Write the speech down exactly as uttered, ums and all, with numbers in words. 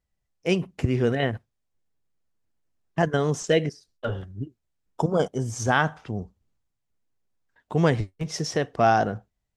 É incrível, né? Cada um segue sua vida. Como é exato, como a gente se separa.